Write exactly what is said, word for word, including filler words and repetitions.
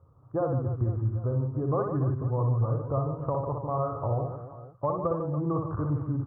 Ja, liebe Spätis, wenn ihr neugierig geworden seid, dann schaut doch mal auf online Bindestrich krimispiel